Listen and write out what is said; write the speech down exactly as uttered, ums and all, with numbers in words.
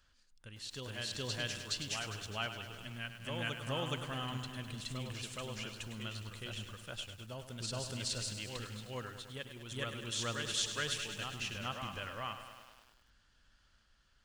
that he still had still had to teach for his livelihood, and that though the though the crown had continued his fellowship to him as an occasional professor, without the necessity of taking orders, yet it was rather disgraceful that he should not be better off.